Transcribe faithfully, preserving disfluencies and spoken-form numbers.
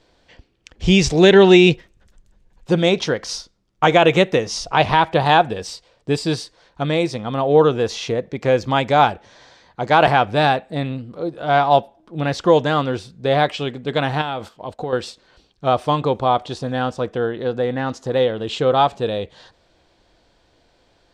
He's literally the Matrix. I got to get this. I have to have this. This is amazing. I'm going to order this shit because, my God, I got to have that. And I'll when I scroll down, there's they actually they're going to have, of course, uh, Funko Pop just announced like they're they announced today or they showed off today